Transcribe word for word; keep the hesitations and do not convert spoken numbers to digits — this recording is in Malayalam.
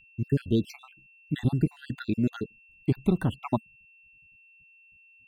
ഇത് അപേക്ഷ നിരന്തരമായി കഴിയുന്നത് എത്ര കഷ്ടമാണ്.